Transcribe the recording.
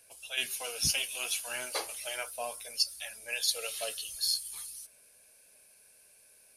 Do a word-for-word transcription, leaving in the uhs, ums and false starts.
Played for the Saint Louis Rams, Atlanta Falcons, and Minnesota Vikings.